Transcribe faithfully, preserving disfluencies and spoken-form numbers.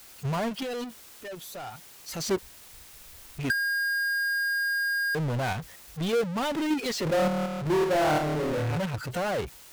Michael फेल्प्सआ सासे मोना बियो माब्रै एसेबां गोरा हानो हाखोथाय